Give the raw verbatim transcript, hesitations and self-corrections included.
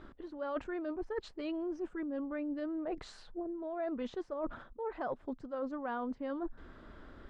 It is well to remember such things if remembering them makes one more ambitious or more helpful to those around him.